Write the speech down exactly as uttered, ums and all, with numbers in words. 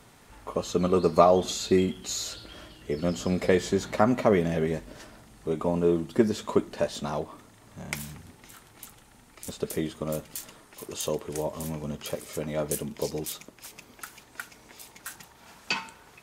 across the middle of the valve seats, even in some cases cam carrying area. We're going to give this a quick test now. Um, Mister P's going to put the soapy water and we're going to check for any evident bubbles.